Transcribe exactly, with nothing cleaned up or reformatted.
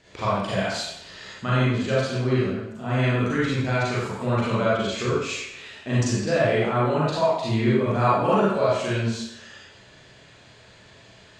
podcast. My name is Justin Wheeler. I am the preaching pastor for Cornerstone Baptist Church, and today I want to talk to you about one of the questions